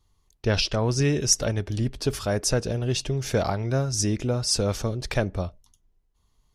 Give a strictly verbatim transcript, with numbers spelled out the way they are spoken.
Der Stausee ist eine beliebte Freizeiteinrichtung für Angler, Segler, Surfer und Camper.